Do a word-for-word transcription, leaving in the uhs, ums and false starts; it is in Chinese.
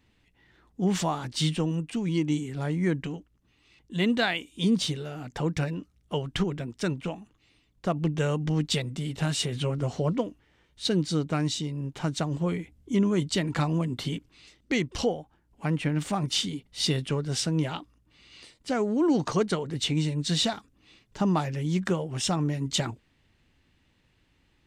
无法集中注意力来阅读，连带引起了头疼、呕吐等症状。他不得不减低他写作的活动，甚至担心他将会因为健康问题被迫完全放弃写作的生涯。在无路可走的情形之下，他买了一个我上面讲